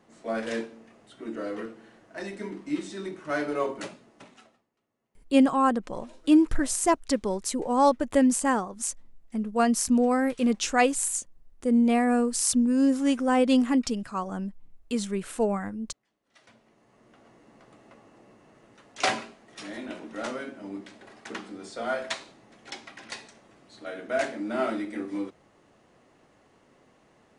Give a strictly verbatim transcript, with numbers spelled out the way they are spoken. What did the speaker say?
flathead screwdriver, and you can easily pry it open. Inaudible, imperceptible to all but themselves, and once more, in a trice, the narrow, smoothly gliding hunting column is reformed. Okay, now we grab it and we put it to the side, slide it back, and now you can remove it.